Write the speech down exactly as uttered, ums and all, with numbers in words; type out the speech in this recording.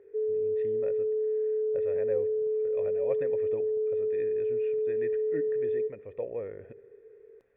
i en time. Altså, altså han er jo, og han er også nem at forstå. Altså det, jeg synes, det er lidt ynk, hvis ikke man forstår, øh,